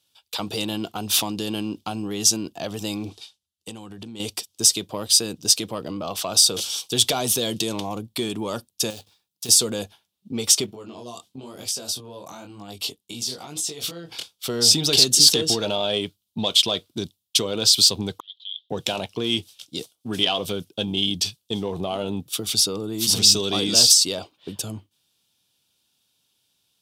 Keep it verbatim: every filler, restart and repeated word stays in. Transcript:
campaigning and funding and, and raising everything in order to make the skate parks, uh, the skate park in Belfast. So there's guys there doing a lot of good work to to sort of make skateboarding a lot more accessible and like easier and safer for Seems like kids skateboarding now, much like the Joyless, was something that organically yeah. really out of a, a need in Northern Ireland for facilities, for facilities, outlets, yeah, big time.